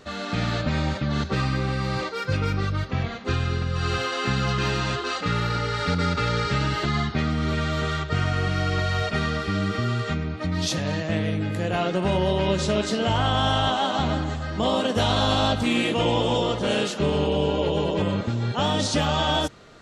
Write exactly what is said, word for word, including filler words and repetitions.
Šenkrat boš odšla, morda ti bo težko, a ščas